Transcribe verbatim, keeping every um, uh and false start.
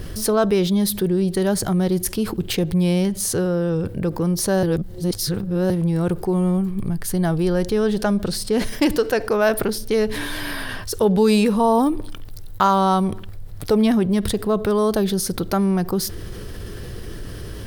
Zcela běžně studují teda z amerických učebnic, dokonce v New Yorku, jak si na výletě, že tam prostě je to takové prostě z obojího a to mě hodně překvapilo, takže se to tam jako